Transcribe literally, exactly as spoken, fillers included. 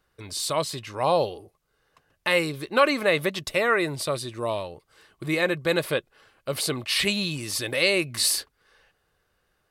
sausage roll. A, not even a vegetarian sausage roll, with the added benefit of some cheese and eggs.